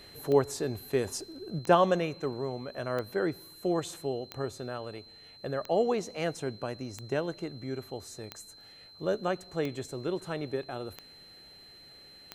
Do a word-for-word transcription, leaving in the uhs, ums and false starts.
Fourths and fifths dominate the room and are a very forceful personality. And they're always answered by these delicate, beautiful sixths. I'd like to play you just a little tiny bit out of the